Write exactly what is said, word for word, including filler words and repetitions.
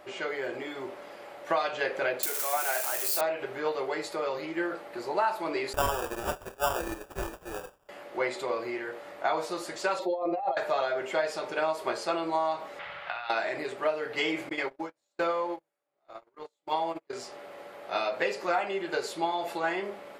I'll show you a new project that I took on. I, I decided to build a waste oil heater because the last one they used to waste oil heater. I was so successful on that I thought I would try something else. My son-in-law uh, and his brother gave me a wood stove, a real small one, because uh, basically I needed a small flame